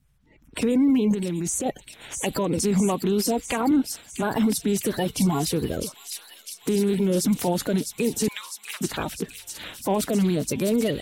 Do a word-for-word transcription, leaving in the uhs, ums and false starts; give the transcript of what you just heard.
Kvinden mente nemlig selv, at grunden til, at hun var blevet så gammel, var, at hun spiste rigtig meget chokolade. Det er nu ikke noget, som forskerne indtil nu kan bekræfte. Forskerne mener til gengæld,